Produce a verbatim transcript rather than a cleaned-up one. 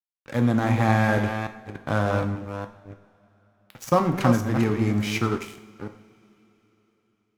and then I had um, some kind of video game shirt